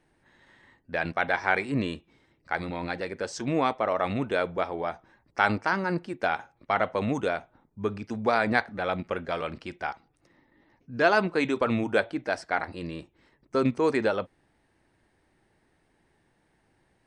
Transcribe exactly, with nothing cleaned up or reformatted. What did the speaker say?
Dan pada hari ini, kami mau ngajak kita semua para orang muda bahwa tantangan kita, para pemuda, begitu banyak dalam pergaulan kita. Dalam kehidupan muda kita sekarang ini, tentu tidak lepas